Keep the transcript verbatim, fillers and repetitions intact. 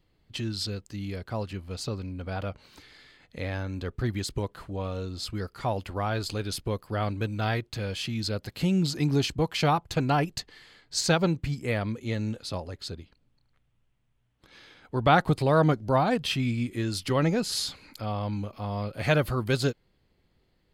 teaches at the uh, College of uh, Southern Nevada. And her previous book was We Are Called to Rise, latest book, Round Midnight. Uh, she's at the King's English Bookshop tonight, seven p.m. in Salt Lake City. We're back with Laura McBride. She is joining us um, uh, ahead of her visit